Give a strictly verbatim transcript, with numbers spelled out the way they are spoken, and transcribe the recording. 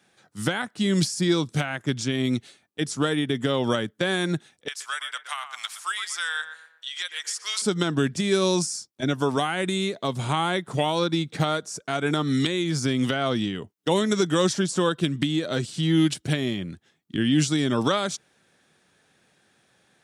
Vacuum sealed packaging. It's ready to go right then. It's ready to pop in the freezer. You get exclusive member deals and a variety of high quality cuts at an amazing value. Going to the grocery store can be a huge pain. You're usually in a rush.